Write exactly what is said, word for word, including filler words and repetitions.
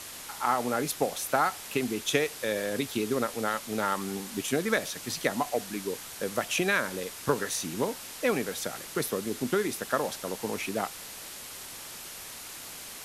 ha una risposta che invece eh, richiede una, una, una decisione diversa, che si chiama obbligo eh, vaccinale progressivo e universale. Questo dal mio punto di vista, caro Oscar, lo conosci da